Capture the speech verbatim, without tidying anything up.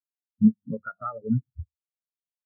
no, no catálogo, né?